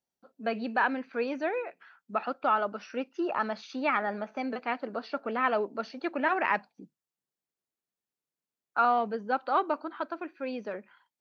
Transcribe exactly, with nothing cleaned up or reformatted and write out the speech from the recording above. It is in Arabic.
باجيب بقى من الفريزر، باحطه على بشرتي، امشيه على المسام بتاعة البشرة كلها، على بشرتي كلها ورقبتي. آه بالضبط، آه باكون حاطاه في الفريزر.